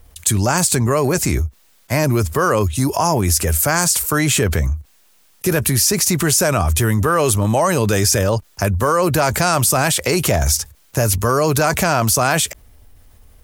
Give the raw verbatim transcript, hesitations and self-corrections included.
to last and grow with you. And with Burrow, you always get fast, free shipping. Get up to sixty percent off during Burrow's Memorial Day sale at burrow dot com slash A C A S T. That's burrow dot com slash